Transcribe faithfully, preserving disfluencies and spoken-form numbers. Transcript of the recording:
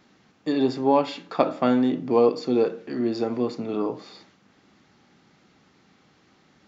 IT is washed cut finely boiled so that IT resembles noodles